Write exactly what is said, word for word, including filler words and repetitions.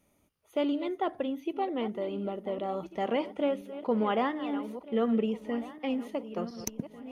Se alimenta principalmente de invertebrados terrestres como arañas, lombrices e insectos.